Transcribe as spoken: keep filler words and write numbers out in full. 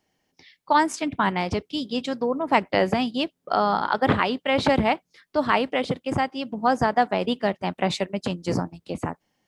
Constant माना है, जबकि ये जो दोनों फैक्टर्स हैं ये आ, अगर हाई प्रेशर है तो हाई प्रेशर के साथ ये बहुत ज्यादा वेरी करते हैं प्रेशर में चेंजेस होने के साथ।